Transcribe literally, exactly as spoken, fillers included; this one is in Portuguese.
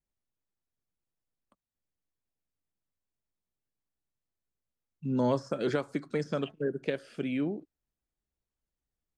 Nossa, eu já fico pensando primeiro que é frio.